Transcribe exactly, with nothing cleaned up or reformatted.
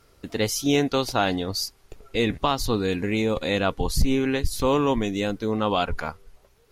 Hace trescientos años, el paso del río era posible sólo mediante una barca.